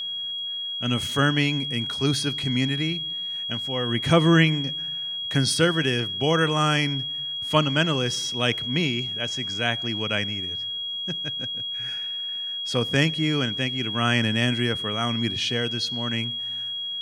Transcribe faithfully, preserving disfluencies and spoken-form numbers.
an affirming, inclusive community, and for a recovering conservative, borderline fundamentalists like me, that's exactly what I needed. So thank you, and thank you to Ryan and Andrea for allowing me to share this morning.